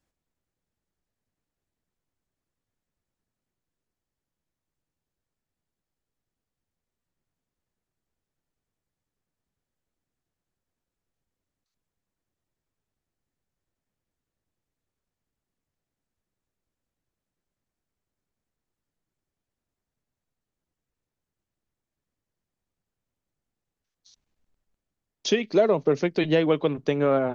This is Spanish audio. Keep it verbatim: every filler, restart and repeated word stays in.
Sí, claro, perfecto. Ya igual cuando tenga